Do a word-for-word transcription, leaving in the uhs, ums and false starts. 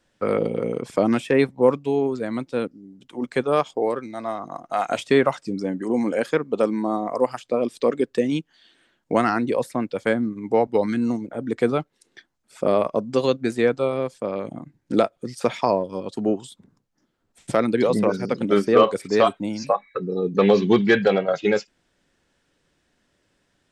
آه، فانا شايف برضو زي ما انت بتقول كده، حوار ان انا اشتري راحتي زي ما بيقولوا من الاخر، بدل ما اروح اشتغل في تارجت تاني وانا عندي اصلا انت فاهم بعبع منه من قبل كده، فاتضغط بزياده، فلا الصحه تبوظ. فعلا ده بيأثر على صحتك بز- النفسيه بالظبط، والجسديه صح الاتنين. صح، ده, ده مظبوط جدا. انا في ناس